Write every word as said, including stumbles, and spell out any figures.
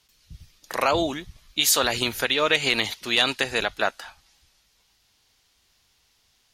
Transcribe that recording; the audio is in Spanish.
Raúl hizo las inferiores en Estudiantes de La Plata.